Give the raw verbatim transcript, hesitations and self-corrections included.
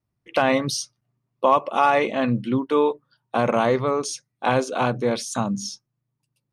Times, Popeye and Bluto are rivals, as are their sons.